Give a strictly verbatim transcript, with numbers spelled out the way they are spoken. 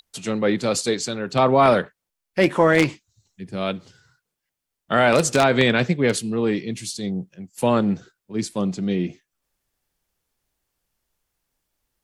So joined by Utah State Senator Todd Weiler. Hey, Corey. Hey, Todd. All right, let's dive in. I think we have some really interesting and fun, at least fun to me,